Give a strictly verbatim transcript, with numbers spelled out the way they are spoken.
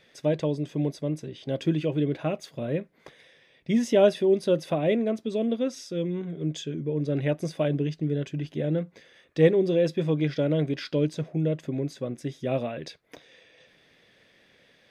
zweitausendfünfundzwanzig. Natürlich auch wieder mit Harzfrei. Dieses Jahr ist für uns als Verein ganz Besonderes ähm, und über unseren Herzensverein berichten wir natürlich gerne, denn unsere S B V G Steinhagen wird stolze hundertfünfundzwanzig Jahre alt.